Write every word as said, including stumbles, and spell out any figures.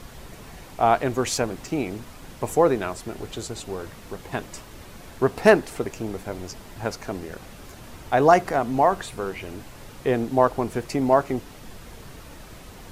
uh, in verse seventeen, before the announcement, which is this word, repent. Repent, for the kingdom of heaven has, has come near. I like uh, Mark's version in Mark one fifteen. Mark